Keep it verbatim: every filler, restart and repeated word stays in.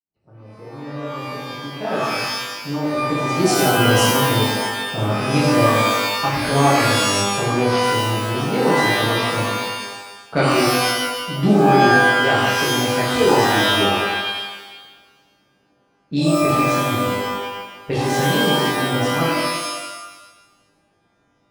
Но здесь надо рассмотреть некое откладывание того, что нужно сделать, потому что, как бы, думаю я, что мне хотелось бы сделать, и перфекционизм. Перфекционизм